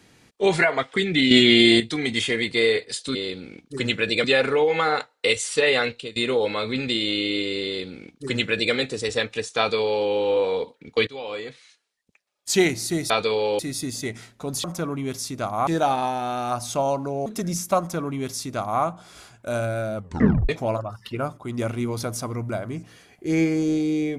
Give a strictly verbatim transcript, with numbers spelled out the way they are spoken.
Oh, Fra, ma quindi tu mi dicevi che studi, quindi Dimmi, praticamente a Roma e sei anche di Roma, quindi, quindi dimmi. praticamente sei sempre stato coi tuoi? Sì, sì, Stato... sì, sì, sì, consistente all'università. Era, sono veramente distante all'università, eh, ho la macchina, quindi arrivo senza problemi. E